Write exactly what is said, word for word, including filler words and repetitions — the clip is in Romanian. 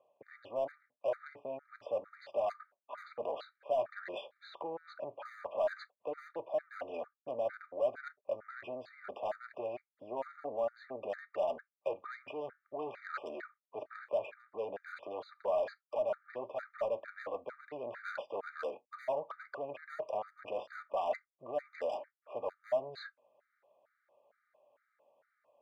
staff, hospitals, factories, schools, and power plants, they depend on you. No matter whether emergency attack day, you're the one who gets done. At Grainger, we're here for you. With professional rated steel supplies, cut out real-time product availability and fast delivery. All Grainger account just five. Grainger, for the ones